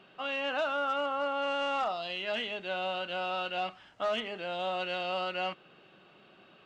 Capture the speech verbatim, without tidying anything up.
ayada ayada da ayada da